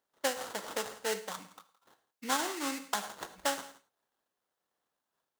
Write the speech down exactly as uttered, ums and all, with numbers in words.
success, for example, now known as success